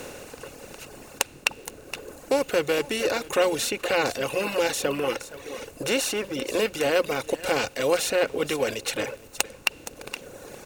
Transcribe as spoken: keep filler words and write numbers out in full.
Ope baby akra wo sika e ho ma asɛm a G C B ne biae ba ko pa e wo sɛ wo de wani kyerɛ